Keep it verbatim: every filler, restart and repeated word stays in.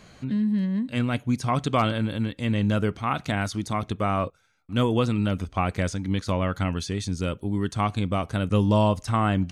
Mm-hmm. And like we talked about in, in, in another podcast, we talked about, no, it wasn't another podcast. I can mix all our conversations up, but we were talking about kind of the law of time.